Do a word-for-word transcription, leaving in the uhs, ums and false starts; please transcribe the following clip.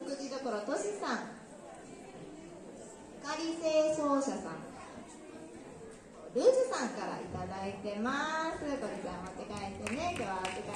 食事どころとしさん、仮清掃者さん、ルジさんからいただいてます。これじゃあ持って帰ってね。今日は預か